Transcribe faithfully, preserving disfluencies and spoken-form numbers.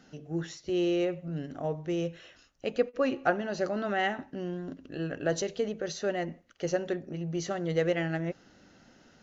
i gusti, mh, hobby, e che poi, almeno secondo me, mh, l- la cerchia di persone che sento il, il bisogno di avere nella mia